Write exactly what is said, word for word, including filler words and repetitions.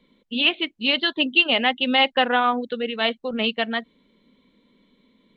ये सिच- ये जो थिंकिंग है ना कि मैं कर रहा हूँ तो मेरी वाइफ को नहीं करना